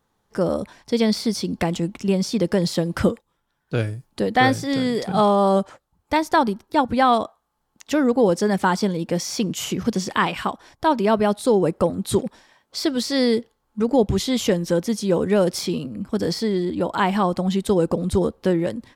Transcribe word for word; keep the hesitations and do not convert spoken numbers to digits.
个这件事情感觉联系的更深刻。对对，但是呃，但是到底要不要，就如果我真的发现了一个兴趣或者是爱好，到底要不要作为工作？是不是如果不是选择自己有热情或者是有爱好的东西作为工作的人，